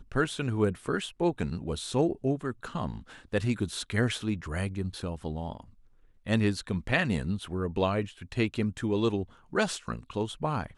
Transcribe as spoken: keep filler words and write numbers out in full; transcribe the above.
The person who had first spoken was so overcome that he could scarcely drag himself along, and his companions were obliged to take him to a little restaurant close by.